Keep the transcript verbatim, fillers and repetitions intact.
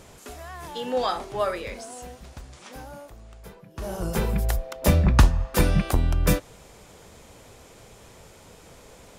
Imua Warriors.